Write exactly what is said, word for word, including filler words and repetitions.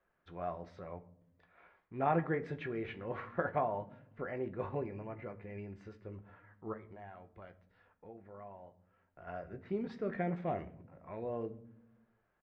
as well. So not a great situation overall for any goalie in the Montreal Canadiens system right now. But overall, uh, the team is still kind of fun. Although